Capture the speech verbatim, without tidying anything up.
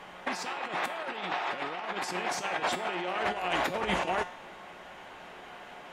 Inside the thirty, and Robinson inside the twenty-yard line. Cody Martin.